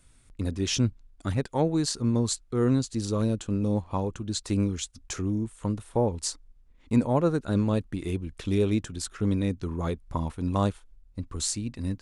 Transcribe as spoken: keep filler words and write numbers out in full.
In addition, I had always a most earnest desire to know how to distinguish the true from the false, in order that I might be able clearly to discriminate the right path in life and proceed in it